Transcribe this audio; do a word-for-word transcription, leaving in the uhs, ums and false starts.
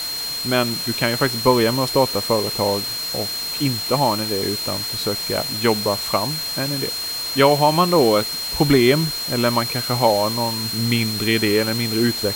Men du kan ju faktiskt börja med att starta företag och inte ha en idé utan försöka jobba fram en idé. Ja, har man då ett problem eller man kanske har någon mindre idé eller mindre utveckling